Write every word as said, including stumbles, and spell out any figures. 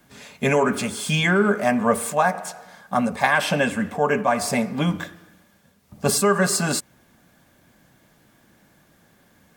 in order to hear and reflect on the Passion as reported by Saint Luke. The services